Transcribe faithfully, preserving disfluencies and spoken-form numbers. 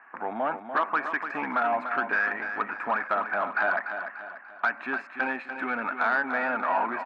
Vermont, roughly sixteen miles per day with a twenty-five pound pack. I just finished doing an Ironman in August